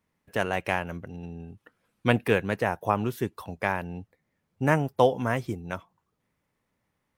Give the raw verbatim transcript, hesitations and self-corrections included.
จัดรายการน่ะมันมันเกิดมาจากความรู้สึกของการนั่งโต๊ะม้าหินเนาะ